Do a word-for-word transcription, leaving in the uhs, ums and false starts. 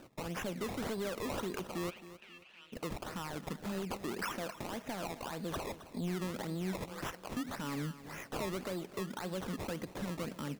And so this is a real issue if you is tied to page views. So I felt like I was using a new coupon so that they, I wasn't so dependent on